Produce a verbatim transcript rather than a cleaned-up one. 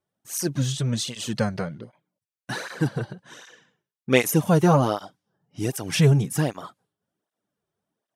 是不是这么信誓旦旦的？每次坏掉了，也总是有你在嘛。